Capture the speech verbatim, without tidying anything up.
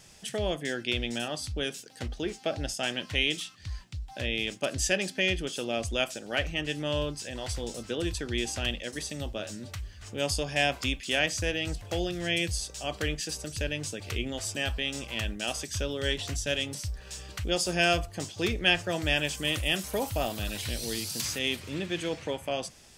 Control of your gaming mouse with complete button assignment page, a button settings page which allows left and right-handed modes, and also ability to reassign every single button. We also have D P I settings, polling rates, operating system settings like angle snapping and mouse acceleration settings. We also have complete macro management and profile management where you can save individual profiles